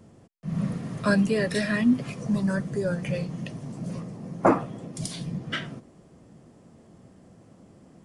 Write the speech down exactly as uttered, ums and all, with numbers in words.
On the other hand, it may not be all right.